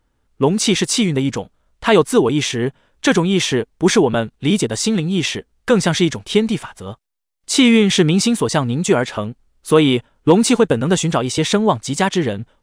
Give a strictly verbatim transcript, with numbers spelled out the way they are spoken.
龙气是气运的一种，它有自我意识，这种意识不是我们理解的心灵意识，更像是一种天地法则。气运是民心所向凝聚而成，所以龙气会本能地寻找一些声望极佳之人，